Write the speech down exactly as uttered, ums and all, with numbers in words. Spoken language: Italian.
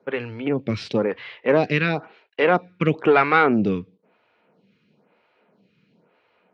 Il mio pastore. Era era era proclamando